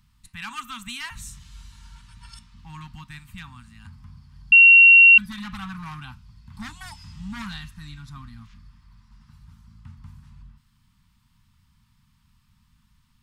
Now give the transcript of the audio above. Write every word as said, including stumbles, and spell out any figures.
¿Esperamos dos días? ¿O lo potenciamos ya? Ya para verlo ahora. ¿Cómo mola este dinosaurio?